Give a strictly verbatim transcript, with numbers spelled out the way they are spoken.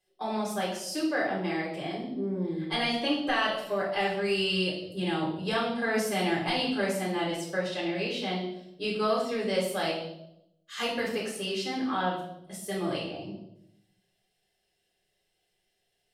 almost like super American. Mm. And I think that for every, you know, young person or any person that is first generation, you go through this like hyperfixation of assimilating.